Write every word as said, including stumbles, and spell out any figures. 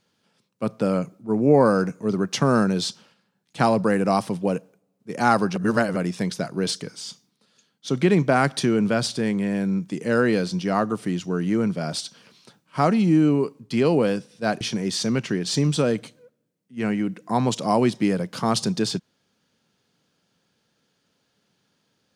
But the reward or the return is calibrated off of what the average of everybody thinks that risk is. So getting back to investing in the areas and geographies where you invest, how do you deal with that asymmetry? It seems like, you know, you'd almost always be at a constant disadvantage.